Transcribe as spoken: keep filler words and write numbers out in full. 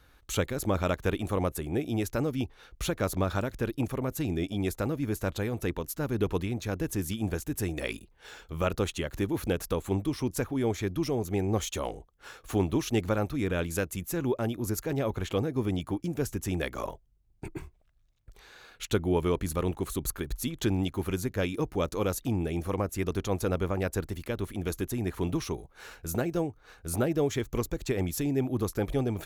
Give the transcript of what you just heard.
Przekaz ma charakter informacyjny i nie stanowi Przekaz ma charakter informacyjny i nie stanowi wystarczającej podstawy do podjęcia decyzji inwestycyjnej. Wartości aktywów netto funduszu cechują się dużą zmiennością. Fundusz nie gwarantuje realizacji celu ani uzyskania określonego wyniku inwestycyjnego. Szczegółowy opis warunków subskrypcji, czynników ryzyka i opłat oraz inne informacje dotyczące nabywania certyfikatów inwestycyjnych funduszu znajdą, znajdą się w prospekcie emisyjnym udostępnionym w